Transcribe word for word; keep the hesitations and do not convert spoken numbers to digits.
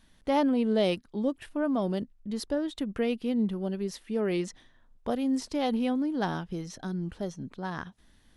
Stanley Lake looked for a moment disposed to break into one of his furies, but instead he only laughed his unpleasant laugh.